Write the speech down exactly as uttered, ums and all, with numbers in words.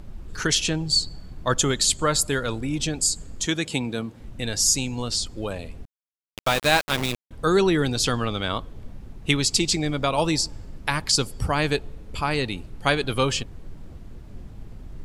Christians are to express their allegiance to the kingdom in a seamless way. By that, I mean, earlier in the Sermon on the Mount, he was teaching them about all these acts of private piety, private devotion.